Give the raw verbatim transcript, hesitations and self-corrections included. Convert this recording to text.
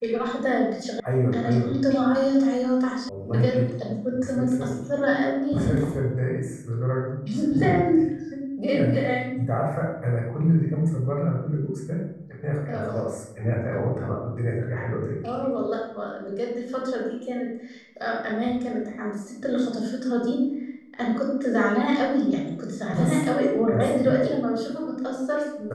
الواحدة بتشغ أيوه، أنا أيوه. كنت باعيّط عياط عشان والله بجد ك أنا كنت صدقي متأثّرة أوي. صدقي ص لدرجة جدًا، يعني جدًا. أنتِ عارفة أنا كل اللي كان مصبّرني على كل البؤس ده إن هي خ يعني آه. خلاص إن هي تمامتها بقى والدنيا ترجع حلوة تاني. آه والله و بجد الفترة دي كانت أ أمان كانت عند الست اللي خطفتها دي، أنا كنت زعلانة أوي، يعني كنت زعلانة بس أوي ولغاية بس دلوقتي لمّا باشوفها باتأثّر ف